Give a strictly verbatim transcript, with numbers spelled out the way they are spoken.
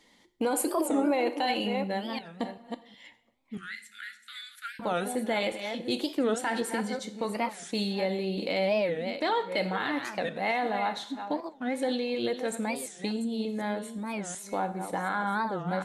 Não se comprou meta ainda, né? Boas ideias. E o que que você acha assim, de tipografia ali? É, pela temática dela, eu acho um pouco mais ali, letras mais finas, mais suavizadas, mais